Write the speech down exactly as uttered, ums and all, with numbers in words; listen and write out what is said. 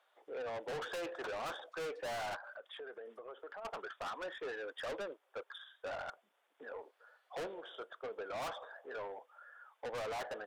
you know, on both sides, to be honest, Craig, uh, it should have been, because we're talking about families here, you know, children, that's, uh, you know, homes that's going to be lost, you know, over a lack of